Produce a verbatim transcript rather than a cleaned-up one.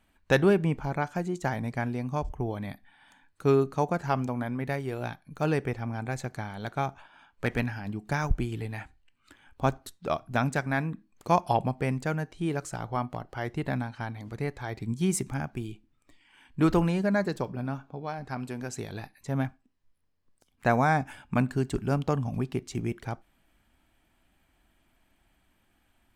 แต่ด้วยมีภาระค่าใช้จ่ายในการเลี้ยงครอบครัวเนี่ยคือเขาก็ทำตรงนั้นไม่ได้เยอะอ่ะก็เลยไปทำงานราชการแล้วก็ไปเป็นทหารอยู่เก้าปีเลยนะพอหลังจากนั้นก็ออกมาเป็นเจ้าหน้าที่รักษาความปลอดภัยที่ธนาคารแห่งประเทศไทยถึงยี่สิบห้าปีดูตรงนี้ก็น่าจะจบแล้วเนาะเพราะว่าทำจนเกษียณแหละใช่ไหมแต่ว่ามันคือจุดเริ่มต้นของวิกฤตชีวิตครับ